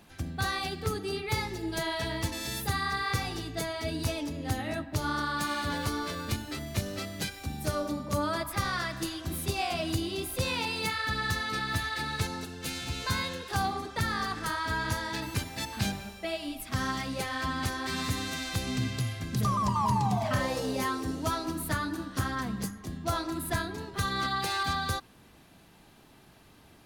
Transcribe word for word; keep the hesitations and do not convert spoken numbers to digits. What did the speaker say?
白肚的人儿晒得眼儿花，走过茶厅歇一歇呀，满头大汗喝杯茶呀，热红太阳往上爬呀，往上爬。